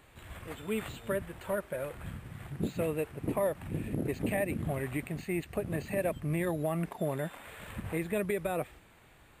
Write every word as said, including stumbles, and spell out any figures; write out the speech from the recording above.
is we've spread the tarp out so that the tarp is catty cornered. You can see he's putting his head up near one corner. He's going to be about a